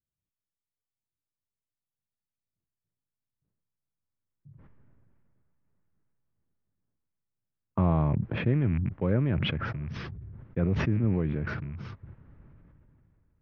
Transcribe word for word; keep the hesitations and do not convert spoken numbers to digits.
Aa, şey mi? Boya mı yapacaksınız? Ya da siz mi boyayacaksınız?